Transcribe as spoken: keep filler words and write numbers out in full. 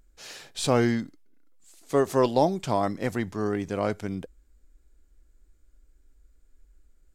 So for for a long time, every brewery that opened